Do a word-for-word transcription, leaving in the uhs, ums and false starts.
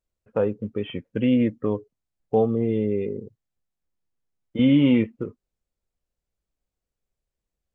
Açaí com peixe frito, come isso.